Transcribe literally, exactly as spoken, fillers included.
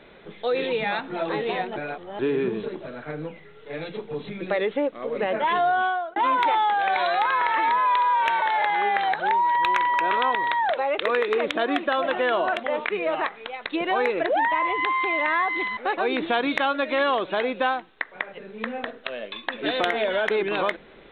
Hoy día, hoy día. Sí, sí, sí. Parece ah, bueno. ¡Bravo! Perdón. Oye, ¿y Sarita dónde quedó? Sí, o sea, quiero Oye. presentar esa sociedad. Oye, ¿Sarita dónde quedó? ¿Sarita? Para terminar. A ver, aquí.